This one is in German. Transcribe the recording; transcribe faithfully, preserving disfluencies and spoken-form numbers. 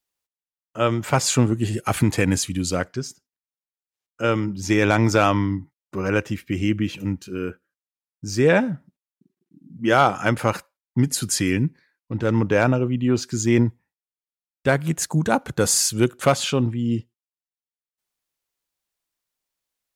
Ähm, fast schon wirklich Affentennis, wie du sagtest. Ähm, sehr langsam, relativ behäbig und äh, sehr, ja, einfach mitzuzählen. Und dann modernere Videos gesehen, da geht's gut ab. Das wirkt fast schon wie